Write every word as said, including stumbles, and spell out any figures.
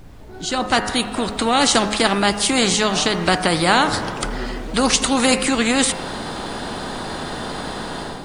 Jean-Patrick Courtois, Jean-Pierre Mathieu et Georgette Bataillard. Donc je trouvais curieux